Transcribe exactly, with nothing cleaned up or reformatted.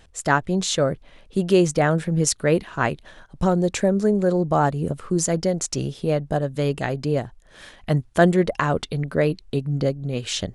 Stopping short, he gazed down from his great height upon the trembling little body of whose identity he had but a vague idea, and thundered out in great indignation.